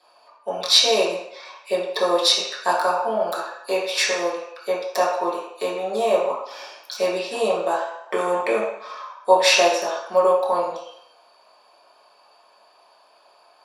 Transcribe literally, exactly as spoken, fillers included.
omuceeri, ebitookye, akahunga, ebicoori, ebitakuri, ebinyeebwa, ebihimba, doodo, obushaza, murokoni.